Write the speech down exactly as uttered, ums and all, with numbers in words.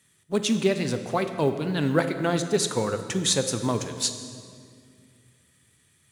What you get is a quite open and recognized discord of two sets of motives.